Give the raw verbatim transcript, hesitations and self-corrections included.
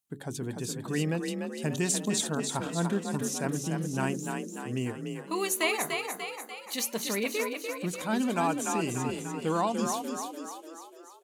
because of a disagreement, and this was her one hundred seventy-ninth meal. Who was there? Just the three of you? It was kind of an odd scene. There were all these